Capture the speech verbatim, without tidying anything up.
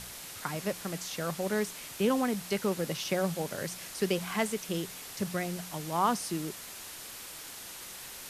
private from its shareholders, they don't want to dick over the shareholders. So they hesitate to bring a lawsuit